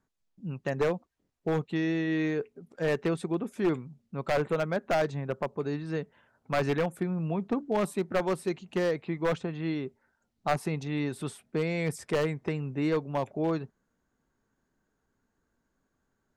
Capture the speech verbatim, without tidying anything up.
Entendeu? Porque é, tem o segundo filme. No caso, eu tô na metade ainda pra poder dizer. Mas ele é um filme muito bom, assim, pra você que quer, que gosta de, assim, de suspense, quer entender alguma coisa.